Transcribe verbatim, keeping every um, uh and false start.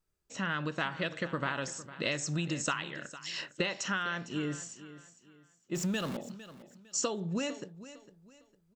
time with our healthcare providers as we desire. That time is is minimal. So with